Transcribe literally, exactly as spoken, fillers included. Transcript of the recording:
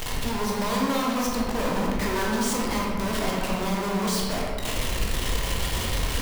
He was named on his deportment courageous and active and commanding respect.